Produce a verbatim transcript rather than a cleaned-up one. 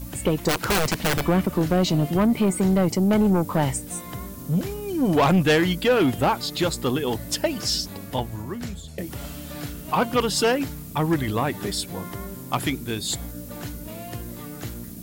Escape dot com to play the graphical version of One Piercing Note and many more quests. Ooh, and there you go. That's just a little taste of RuneScape. I've got to say, I really like this one. I think there's